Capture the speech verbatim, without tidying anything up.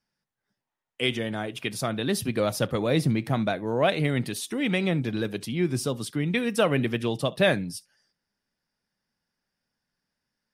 A J and I each get assigned a list, we go our separate ways, and we come back right here into streaming and deliver to you, the Silver Screen Dudes, our individual top tens.